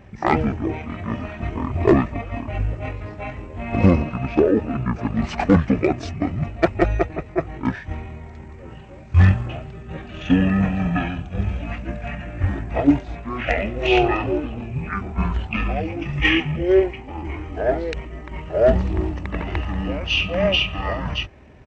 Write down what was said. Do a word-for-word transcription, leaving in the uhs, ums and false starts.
auch in die Verlustkonto Watzmann. Echt?